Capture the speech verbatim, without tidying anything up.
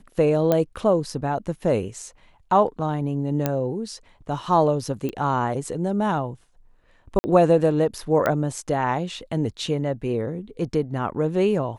Veil lay close about the face, outlining the nose, the hollows of the eyes, and the mouth. But whether the lips wore a mustache and the chin a beard, it did not reveal.